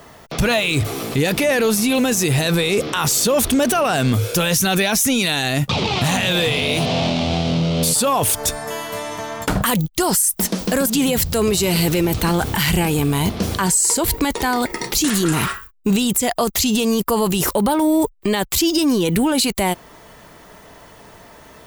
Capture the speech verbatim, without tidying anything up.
Prej, jaký je rozdíl mezi heavy a soft metalem? To je snad jasný, ne? Heavy, soft. A dost. Rozdíl je v tom, že heavy metal hrajeme a soft metal třídíme. Více o třídění kovových obalů na třídění je důležité